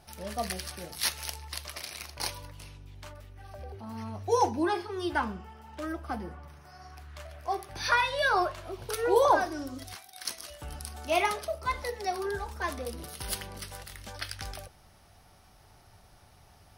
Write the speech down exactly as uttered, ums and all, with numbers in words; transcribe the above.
내가 먹게. 아, 오! 모래성리당 홀로카드. 어, 파이어 홀로카드. 오! 얘랑 똑같은데 홀로카드.